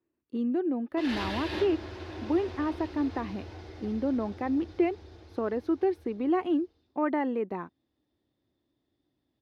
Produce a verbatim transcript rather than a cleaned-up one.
ᱤᱧ ᱫᱚ ᱱᱚᱝᱠᱟᱱ ᱱᱟᱣᱟ ᱠᱮᱠ ᱵᱟᱹᱧ ᱟᱸᱥ ᱟᱠᱟᱱ ᱛᱟᱦᱮᱸ ᱾ ᱤᱧ ᱫᱚ ᱱᱚᱝᱠᱟᱱ ᱢᱤᱫᱴᱟᱝ ᱥᱚᱨᱮᱥ ᱩᱛᱟᱹᱨ ᱥᱤᱵᱤᱞᱟᱜ ᱤᱧ ᱚᱨᱰᱟᱨ ᱞᱮᱫᱟ ᱾